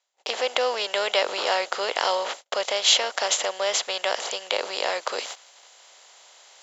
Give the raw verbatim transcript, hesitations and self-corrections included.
Even though we know that we are good, our potential customers may not think that we are good.